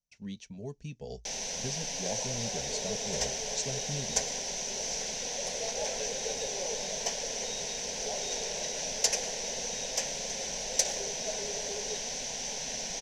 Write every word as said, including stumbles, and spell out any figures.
To reach more people, visit walker embrace dot org slash media.